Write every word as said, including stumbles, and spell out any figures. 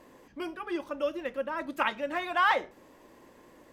มึงก็ไปอยู่คอนโดที่ไหนก็ได้กูจ่ายเงินให้ก็ได้